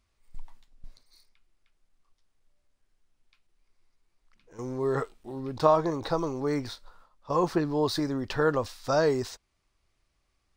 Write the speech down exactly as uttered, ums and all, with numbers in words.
And we're, we've been talking in coming weeks, hopefully we'll see the return of faith